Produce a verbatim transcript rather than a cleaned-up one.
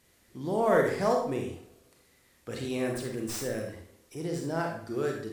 Lord, help me. But he answered and said, It is not good to